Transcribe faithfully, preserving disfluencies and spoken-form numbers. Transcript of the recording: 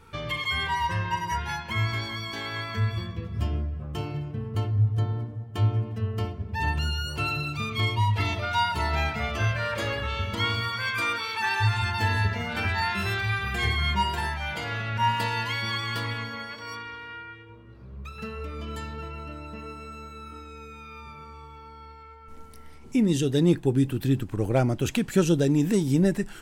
Είναι η ζωντανή εκπομπή του τρίτου προγράμματος και πιο ζωντανή δεν γίνεται